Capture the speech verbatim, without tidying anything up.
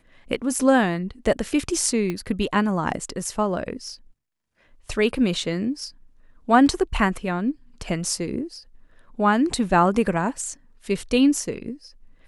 it was learned that the fifty sues could be analysed as follows. Three commissions, one to the Pantheon, ten sues, one to Val de Grace, fifteen sues,